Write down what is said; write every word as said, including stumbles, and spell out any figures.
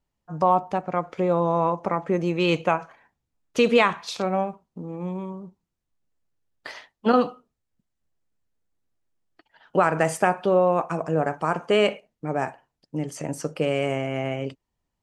botta proprio, proprio di vita. Ti piacciono? Mm. Non- Guarda, è stato, allora, a parte, vabbè, nel senso che